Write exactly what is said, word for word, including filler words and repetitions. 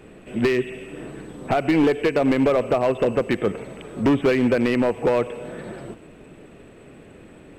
they have been elected a member of the House of the People. Do swear in the name of God